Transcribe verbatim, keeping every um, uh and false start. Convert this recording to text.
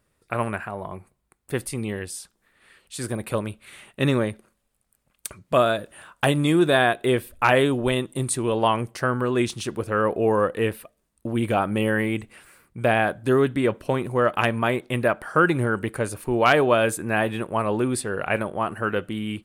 I don't know how long, fifteen years. She's going to kill me. Anyway, but I knew that if I went into a long-term relationship with her, or if we got married, that there would be a point where I might end up hurting her because of who I was, and that I didn't want to lose her. I don't want her to be